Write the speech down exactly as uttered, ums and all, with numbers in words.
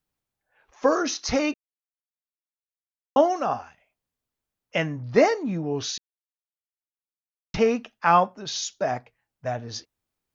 First take your own eye, and then you will see. Take out the speck that is in.